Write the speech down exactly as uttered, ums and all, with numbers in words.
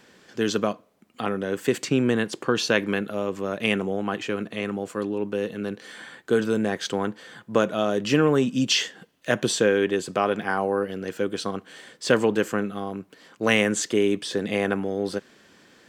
There's about, I don't know, fifteen minutes per segment of uh, animal. Might show an animal for a little bit and then go to the next one. But uh, generally each episode is about an hour, and they focus on several different um, landscapes and animals.